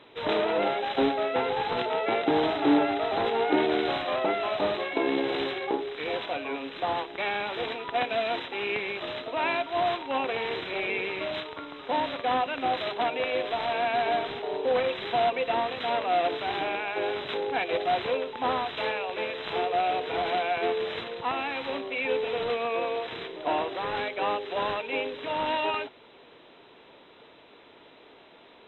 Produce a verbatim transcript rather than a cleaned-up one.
If I lose my gal in Tennessee, that won't worry me, 'cause I got another honey lamb waiting for me down in Alabama. And if I lose my gal in Alabama, I won't feel blue, 'cause I got one in Georgia.